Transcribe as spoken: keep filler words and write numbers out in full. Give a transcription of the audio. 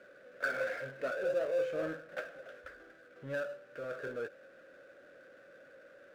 Da ist er auch schon. Hier, dort hinter.